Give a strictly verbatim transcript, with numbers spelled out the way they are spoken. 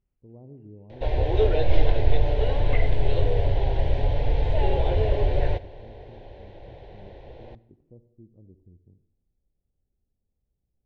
Successfully undertaken.